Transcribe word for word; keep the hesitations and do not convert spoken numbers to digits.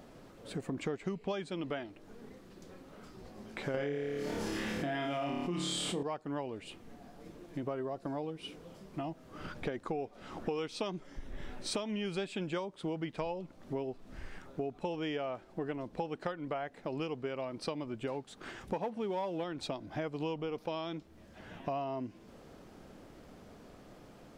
So from church, who plays in the band? Okay. And um, who's rock and rollers? Anybody rock and rollers? No? Okay, cool. Well, there's some some musician jokes we'll be told. We'll we'll pull the uh, we're going to pull the curtain back a little bit on some of the jokes, but hopefully we'll all learn something, have a little bit of fun. Um,